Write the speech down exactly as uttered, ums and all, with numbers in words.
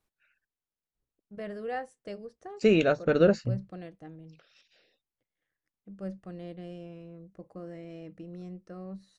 ¿Verduras te gustan? Sí, las Porque le verduras sí. puedes poner también. Le puedes poner eh, un poco de pimientos,